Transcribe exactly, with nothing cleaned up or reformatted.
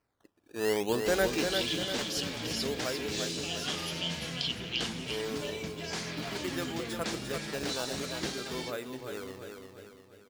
वो बोलते ना कि दो भाई भाई जब वो छत जब चले जाने के दो भाई में भाई